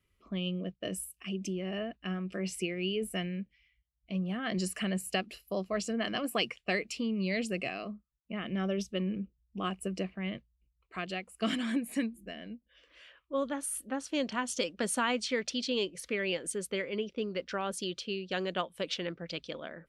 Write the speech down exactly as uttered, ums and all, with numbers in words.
playing with this idea um, for a series and and yeah, and just kind of stepped full force into that. And that was like thirteen years ago. Yeah, now there's been lots of different projects going on since then. Well, that's that's fantastic. Besides your teaching experience, is there anything that draws you to young adult fiction in particular?